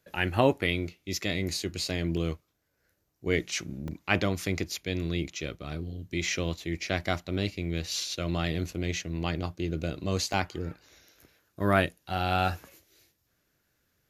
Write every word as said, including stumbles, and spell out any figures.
I'm hoping he's getting Super Saiyan Blue, which I don't think it's been leaked yet, but I will be sure to check after making this, so my information might not be the most accurate. Alright, uh...